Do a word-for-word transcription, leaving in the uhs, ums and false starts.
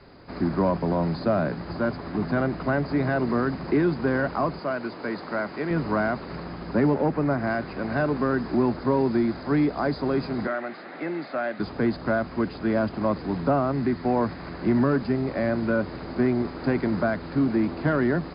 to draw up alongside. That's Lieutenant Clancy Hadalberg is there outside the spacecraft in his raft. They will open the hatch, and Hadalberg will throw the three isolation garments inside the spacecraft, which the astronauts will don before emerging and uh, being taken back to the carrier.